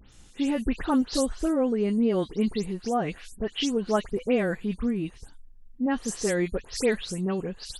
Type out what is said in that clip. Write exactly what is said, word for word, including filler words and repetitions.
She had become so thoroughly annealed into his life that she was like the air he breathed, necessary but scarcely noticed.